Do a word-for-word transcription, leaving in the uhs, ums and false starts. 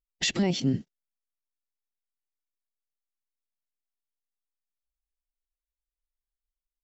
Sprechen.